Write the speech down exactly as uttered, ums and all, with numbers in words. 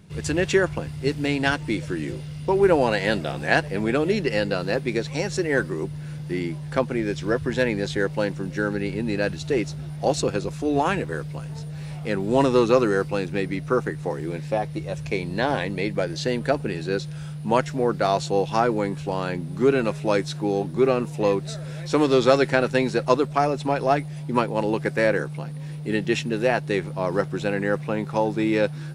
It's a niche airplane. It may not be for you, but we don't want to end on that, and we don't need to end on that, because Hanson Air Group, the company that's representing this airplane from Germany in the United States, also has a full line of airplanes. And one of those other airplanes may be perfect for you. In fact, the F K nine, made by the same company as this, much more docile, high wing flying, good in a flight school, good on floats, some of those other kind of things that other pilots might like, you might want to look at that airplane. In addition to that, they've uh, represented an airplane called the, uh,